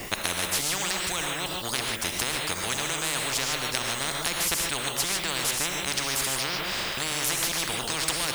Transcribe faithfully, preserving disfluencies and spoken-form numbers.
Feignant les poids lourds, ou répétait-elle, comme Bruno Le Maire ou Gérald Darmanin, accepteront-ils de rester et de jouer franc jeu? Les équilibres gauche-droite